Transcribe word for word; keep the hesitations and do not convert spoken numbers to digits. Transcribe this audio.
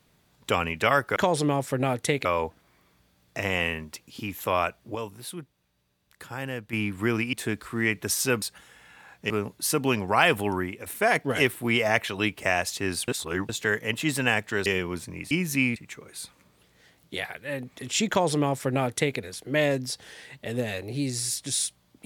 Donnie Darko. Calls him out for not taking. And he thought, well, this would kind of be really to create the sibs, sibling rivalry effect right. if we actually cast his sister. And she's an actress. It was an easy, easy choice. Yeah, and she calls him out for not taking his meds. And then he's just